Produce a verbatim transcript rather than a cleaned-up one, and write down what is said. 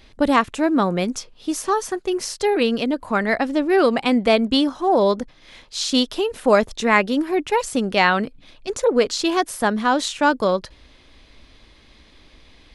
But after a moment, he saw something stirring in a corner of the room, and then behold, she came forth dragging her dressing gown, into which she had somehow struggled.